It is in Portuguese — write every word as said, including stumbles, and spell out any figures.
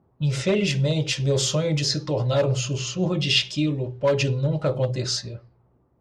Infelizmente, meu sonho de se tornar um sussurro de esquilo pode nunca acontecer.